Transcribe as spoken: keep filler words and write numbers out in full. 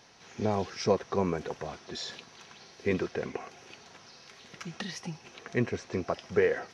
Now, short comment about this Hindu temple. Interesting. Interesting, but bare.